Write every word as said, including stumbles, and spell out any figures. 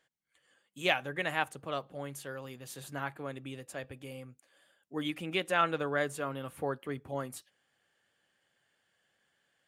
Yeah, they're gonna have to put up points early. This is not going to be the type of game where you can get down to the red zone and afford three points.